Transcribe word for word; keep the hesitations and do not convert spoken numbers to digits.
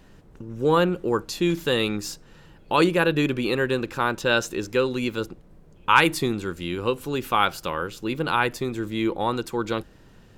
one or two things. All you got to do to be entered in the contest is go leave an iTunes review, hopefully five stars. Leave an iTunes review on the Tour Junkie.